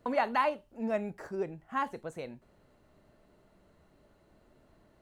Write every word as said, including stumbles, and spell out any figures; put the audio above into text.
ผมอยากได้เงินคืน ห้าสิบเปอร์เซ็นต์